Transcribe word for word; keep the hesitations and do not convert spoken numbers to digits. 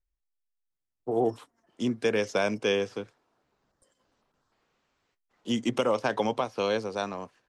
Uf, interesante eso. Y, y pero, o sea, ¿cómo pasó eso? O sea, no.